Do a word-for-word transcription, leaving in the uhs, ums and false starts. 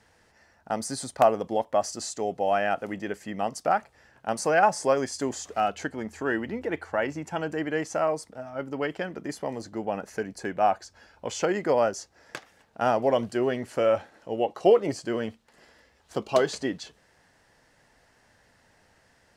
Um, so this was part of the Blockbuster store buyout that we did a few months back. Um, so they are slowly still uh, trickling through. We didn't get a crazy ton of D V D sales uh, over the weekend, but this one was a good one at thirty-two bucks. I'll show you guys uh, what I'm doing for, or what Courtney's doing for postage.